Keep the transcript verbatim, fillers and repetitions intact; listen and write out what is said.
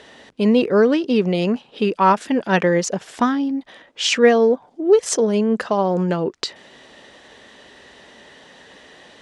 In the early evening, he often utters a fine, shrill, whistling call note.